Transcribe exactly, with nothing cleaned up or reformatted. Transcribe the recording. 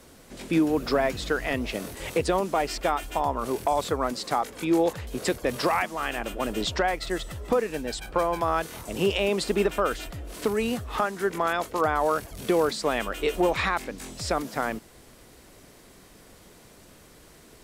Fuel dragster engine. It's owned by Scott Palmer, who also runs Top Fuel. He took the driveline out of one of his dragsters, put it in this Pro Mod, and he aims to be the first three hundred mile per hour door slammer. It will happen sometime.